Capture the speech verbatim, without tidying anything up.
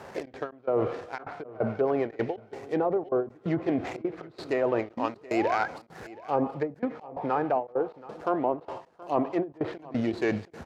in terms of apps that have billing enabled. In other words, you can pay for scaling on paid apps. Um, they do cost nine dollars per month um, in addition to the usage.